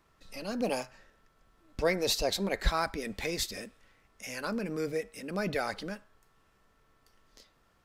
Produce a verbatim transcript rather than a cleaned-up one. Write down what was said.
And I'm going to bring this text, I'm going to copy and paste it, and I'm going to move it into my document.